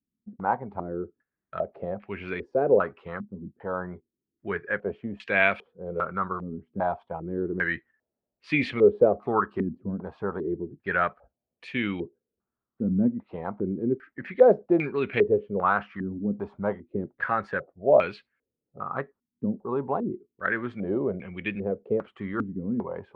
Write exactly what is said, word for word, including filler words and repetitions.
McIntyre uh, camp, which is a satellite camp. They'll be pairing with F S U staff and a number of other staffs down there to maybe see some of those South Florida kids who aren't necessarily able to get up to the mega camp. And, and if, if you guys didn't really pay attention last year what this mega camp concept was, uh, I don't really blame you, right? It was new, and, and we didn't have camps two years ago anyway, so